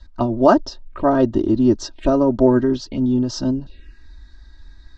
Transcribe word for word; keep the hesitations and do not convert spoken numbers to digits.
"A what?" cried the idiot's fellow boarders in unison.